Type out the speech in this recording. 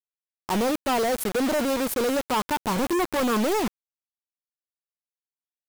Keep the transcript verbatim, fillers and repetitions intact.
அமெரிக்கால சுதந்திர தேவி சிலைய பார்க்க படகுல போனோமே,